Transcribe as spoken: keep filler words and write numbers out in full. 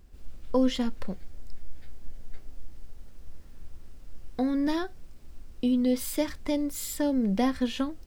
au Japon. On a une certaine somme d'argent